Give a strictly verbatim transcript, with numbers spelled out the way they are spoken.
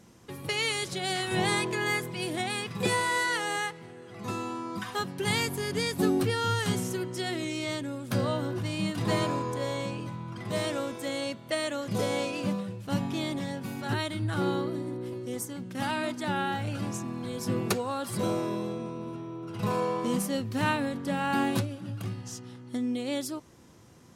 It's a paradise and it's a war zone. It's a paradise and it's a